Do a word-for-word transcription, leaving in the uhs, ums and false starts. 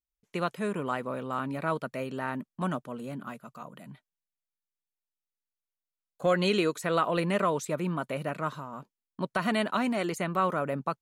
voittivat höyrylaivoillaan ja rautateillään monopolien aikakauden. Corneliuksella oli nerous ja vimma tehdä rahaa, mutta hänen aineellisen vaurauden